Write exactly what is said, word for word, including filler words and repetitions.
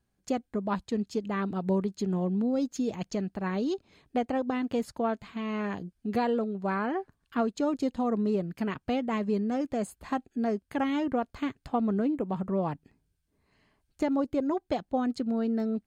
ចិត្តរបស់ជនជាតិដើម Aboriginal មួយជាអចិន្ត្រៃយ៍ដែលត្រូវបានគេស្គាល់ថា Galungwal ឲ្យចូលជាធរមានខណៈពេលដែលវានៅតែស្ថិតនៅក្រៅរដ្ឋធម្មនុញ្ញរបស់រដ្ឋ ជាមួយទៀតនោះពាក់ព័ន្ធជាមួយនឹង